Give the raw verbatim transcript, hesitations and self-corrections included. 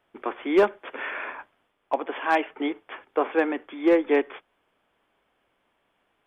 passiert. Aber das heisst nicht, dass wenn man die jetzt